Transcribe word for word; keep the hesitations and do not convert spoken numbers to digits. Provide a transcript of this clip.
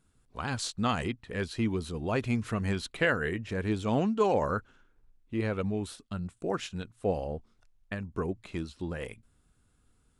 Last night, as he was alighting from his carriage at his own door, he had a most unfortunate fall and broke his leg.